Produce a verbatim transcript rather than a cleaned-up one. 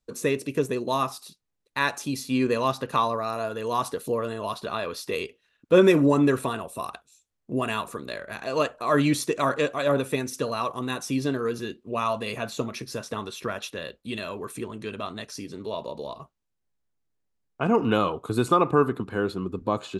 let's say it's because they lost at T C U, they lost to Colorado, they lost at Florida, and they lost to Iowa State, but then they won their final five, one out from there. Like, are you st- are are the fans still out on that season, or is it, wow, they had so much success down the stretch that, you know, we're feeling good about next season, blah blah blah? I don't know, because it's not a perfect comparison, but the Bucs just